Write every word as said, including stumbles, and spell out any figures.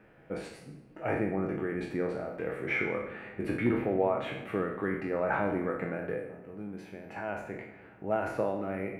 I think one of the greatest deals out there for sure. It's a beautiful watch for a great deal. I highly recommend it. The lume is fantastic. Lasts all night.